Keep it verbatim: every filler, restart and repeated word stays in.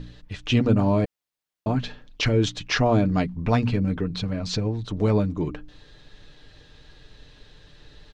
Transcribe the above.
If Jim and I chose to try and make blank immigrants of ourselves, well and good.